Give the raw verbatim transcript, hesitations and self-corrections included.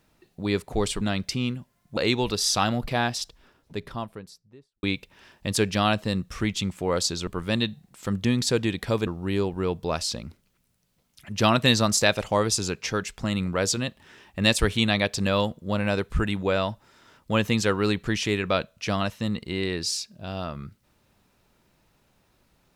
we, of course, from nineteen, were able to simulcast the conference this week. And so Jonathan preaching for us is prevented from doing so due to COVID, a real, real blessing. Jonathan is on staff at Harvest as a church planning resident, and that's where he and I got to know one another pretty well. One of the things I really appreciated about Jonathan is um,